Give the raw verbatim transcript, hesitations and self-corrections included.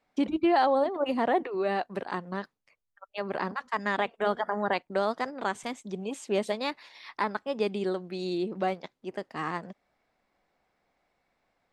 Jadi dia awalnya melihara dua beranak. Namanya beranak karena ragdoll ketemu ragdoll kan rasanya sejenis, biasanya anaknya jadi lebih banyak gitu kan.